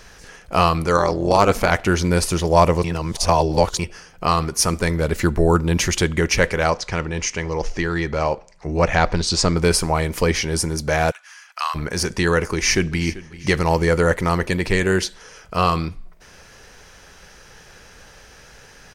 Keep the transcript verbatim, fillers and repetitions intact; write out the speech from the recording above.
Um, there are a lot of factors in this. There's a lot of, you know, um, it's something that if you're bored and interested, go check it out. It's kind of an interesting little theory about what happens to some of this and why inflation isn't as bad um, as it theoretically should be, should be, given all the other economic indicators. Um,